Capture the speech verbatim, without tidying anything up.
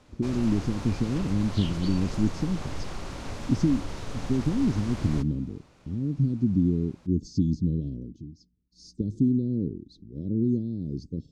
creating this episode and providing us with segments. You see, for as long as I can remember, I've had to deal with seasonal allergies. Stuffy nose, watery eyes, the